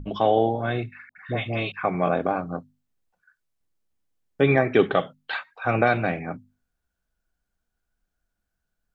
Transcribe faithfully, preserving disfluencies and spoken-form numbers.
เขาให้ให้ให้ทำอะไรบ้างครับเป็นงานเกี่ยวกับทางด้านไหนครับ